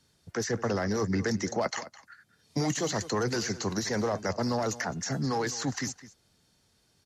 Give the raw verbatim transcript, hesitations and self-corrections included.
P C para el año dos mil veinticuatro. Muchos actores del sector diciendo la plata no alcanza, no es suficiente.